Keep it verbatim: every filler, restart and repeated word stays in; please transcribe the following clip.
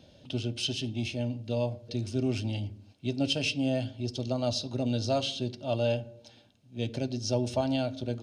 którzy przyczynili się do tych wyróżnień. Jednocześnie jest to dla nas ogromny zaszczyt, ale kredyt zaufania, którego